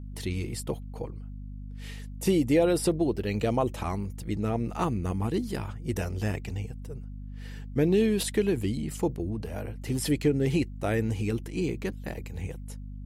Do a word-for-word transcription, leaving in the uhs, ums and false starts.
tre i Stockholm. Tidigare så bodde en gammal tant vid namn Anna-Maria i den lägenheten. Men nu skulle vi få bo där tills vi kunde hitta en helt egen lägenhet.